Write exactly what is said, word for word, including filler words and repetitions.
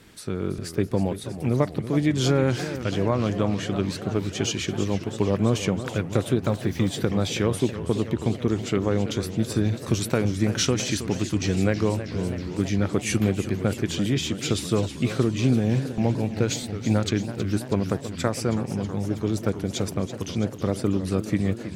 z, z tej pomocy. No warto powiedzieć, że ta działalność Domu Środowiskowego cieszy się dużą popularnością. Pracuje tam w tej chwili czternaście osób, pod opieką których przebywają uczestnicy, korzystają w większości z pobytu dziennego w godzinach od siódmej do piętnastej trzydzieści, przez co ich rodziny mogą też inaczej dysponować czasem, mogą wykorzystać ten czas na odpoczynek, pracę lub załatwienie